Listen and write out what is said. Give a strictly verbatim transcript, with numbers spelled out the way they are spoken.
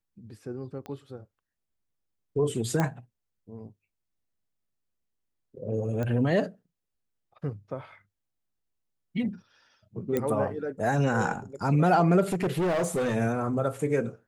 بيستخدموا فيها قوس وسهم. قوس وسهم. مم. آه، الرماية. صح. كنت ايه بحاول طبعا، الاقي لك يعني انا آه، اجيب لك سؤال عمال صعب. عمال افتكر فيها اصلا، يعني انا عمال افتكر